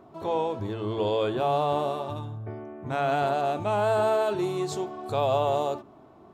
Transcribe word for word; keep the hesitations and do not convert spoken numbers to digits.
Kovilloja, nämä lisukkaat.